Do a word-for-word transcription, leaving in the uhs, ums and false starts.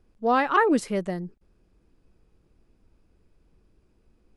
Why, I was here then.